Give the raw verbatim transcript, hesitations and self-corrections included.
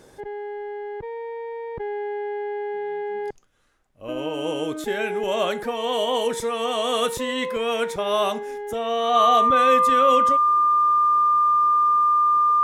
哦，千万口舌齐歌唱，赞美救主。